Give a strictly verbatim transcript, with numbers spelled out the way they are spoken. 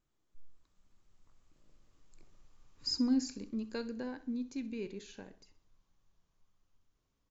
в смысле никогда не тебе решать